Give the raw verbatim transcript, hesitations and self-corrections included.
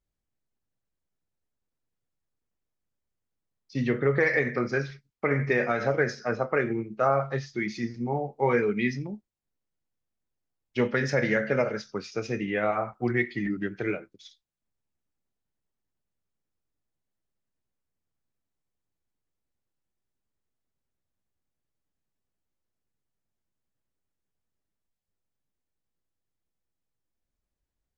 Sí, yo creo que entonces, frente a esa, res- a esa pregunta, estoicismo o hedonismo, yo pensaría que la respuesta sería un equilibrio entre las dos.